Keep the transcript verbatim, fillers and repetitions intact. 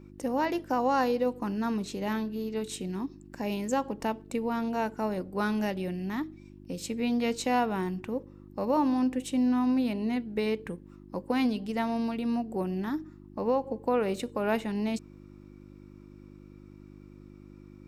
Tewali kawaayiro konna mu kirangiriro kino kayinza kutaputibwa ng'akawa eggwanga lyonna, ekibinja ky'abantu oba omuntu kinnoomu yenna ebbeetu okwenyigira mu mulimu gwonna oba okukola ekikolwa kyonna